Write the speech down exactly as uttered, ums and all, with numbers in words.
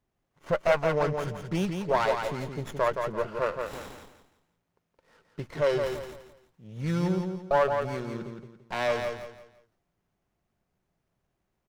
for everyone to be quiet so you can start to rehearse. Because you are viewed as